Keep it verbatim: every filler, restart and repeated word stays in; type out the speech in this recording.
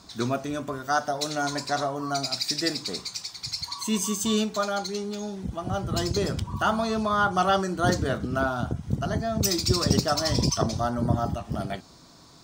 dumating yung pagkakataon na nagkaroon ng aksidente, sisisihin pa natin yung mga driver. Tama yung mga maraming driver na talagang medyo eka nga eh, kamukha ng mga truck na nag